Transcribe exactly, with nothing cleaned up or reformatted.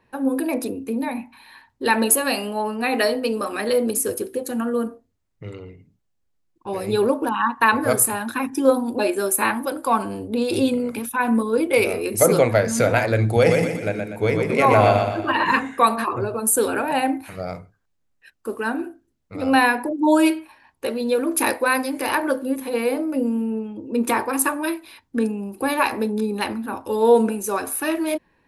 Tao muốn cái này chỉnh tính này là mình sẽ phải ngồi ngay đấy, mình mở máy lên mình sửa trực tiếp cho nó luôn. Ừ. Ồ, Đấy, nhiều lúc là tám giờ vâng, sáng khai trương, bảy giờ sáng vẫn còn đi in cái file mới vâng, để vẫn sửa. còn phải sửa lại lần cuối, lần cuối với Đúng N. rồi, tức là còn thảo là còn sửa đó em, Vâng, cực lắm. Nhưng vâng, mà cũng vui, tại vì nhiều lúc trải qua những cái áp lực như thế, mình mình trải qua xong ấy, mình quay lại mình nhìn lại mình bảo ồ mình giỏi phết đấy.